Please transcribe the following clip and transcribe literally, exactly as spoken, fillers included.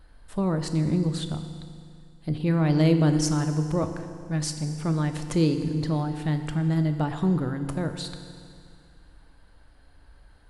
forest near Ingolstadt, and here I lay by the side of a brook, resting from my fatigue until I felt tormented by hunger and thirst.